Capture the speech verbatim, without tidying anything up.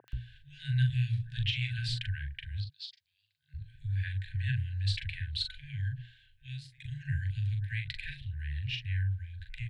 One of the G S directors, Mister Baldwin, who had come in on Mister Kemp's car, was the owner of a great cattle ranch near Rock Butte.